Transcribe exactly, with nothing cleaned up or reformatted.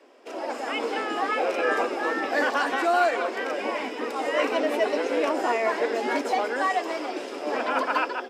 We're going to set the tree on fire. It takes about a minute.